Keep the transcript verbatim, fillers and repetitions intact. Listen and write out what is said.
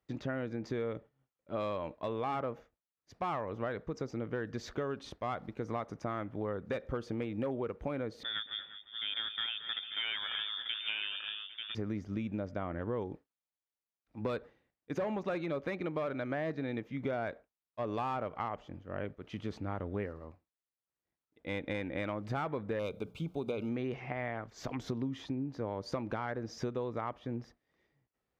turns into uh, a lot of spirals, right? It puts us in a very discouraged spot because lots of times where that person may know where to point us, at least leading us down that road. But it's almost like, you know, thinking about and imagining if you got a lot of options, right? But you're just not aware of. And, and, and on top of that, the people that may have some solutions or some guidance to those options,